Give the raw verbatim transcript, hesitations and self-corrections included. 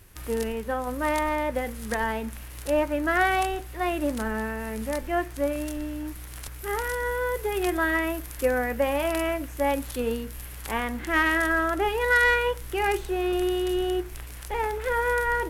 Du är så med bride, every night, Lady Margaret you'll see. How do you like your bed, said she, and how do you like your sheet, and how